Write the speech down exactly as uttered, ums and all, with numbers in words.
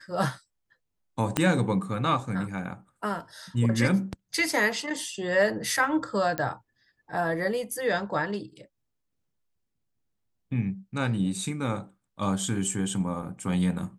科。哦，第二个本科，那很厉害啊！嗯，我之你原之前是学商科的，呃，人力资源管理。嗯，那你新的呃是学什么专业呢？